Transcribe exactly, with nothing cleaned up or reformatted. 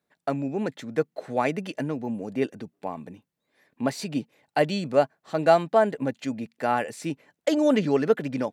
ꯑꯃꯨꯕ ꯃꯆꯨꯗ ꯈ꯭ꯋꯥꯏꯗꯒꯤ ꯑꯅꯧꯕ ꯃꯣꯗꯦꯜ ꯑꯗꯨ ꯄꯥꯝꯕꯅꯤ꯫ ꯃꯁꯤꯒꯤ ꯑꯔꯤꯕ ꯍꯪꯒꯥꯝꯄꯥꯜ ꯃꯆꯨꯒꯤ ꯀꯥꯔ ꯑꯁꯤ ꯑꯩꯉꯣꯟꯗ ꯌꯣꯜꯂꯤꯕ ꯀꯔꯤꯒꯤꯅꯣ?